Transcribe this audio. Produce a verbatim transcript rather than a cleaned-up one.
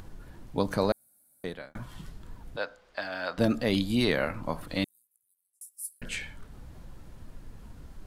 will collect data that uh, then a year of any search